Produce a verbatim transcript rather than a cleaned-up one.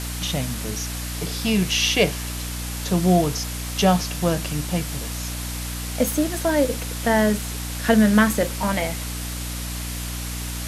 chambers, a huge shift towards just working paperless. It seems like there's kind of a massive honest